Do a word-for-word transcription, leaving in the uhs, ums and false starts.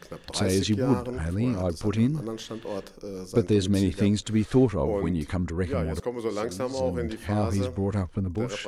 say as you would, Haley, I put in, but there's many things to be thought of when you come to reckon what and how he's brought up in the bush.